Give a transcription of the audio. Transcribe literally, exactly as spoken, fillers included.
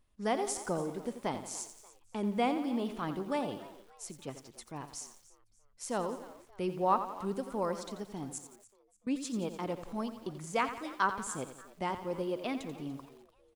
Let us go to the fence, and then we may find a way, suggested Scraps. So they walked through the forest to the fence, reaching it at a point exactly opposite that where they had entered the enclosure.